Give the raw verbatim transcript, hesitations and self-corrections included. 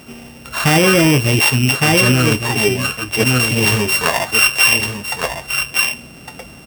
Higher elevation, higher general core, general crop, general crop.